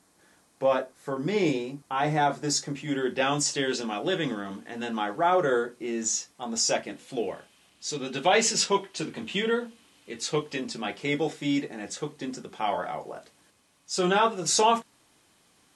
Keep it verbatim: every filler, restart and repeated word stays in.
But for me, I have this computer downstairs in my living room, and then my router is on the second floor. So the device is hooked to the computer, it's hooked into my cable feed, and it's hooked into the power outlet. So now that the software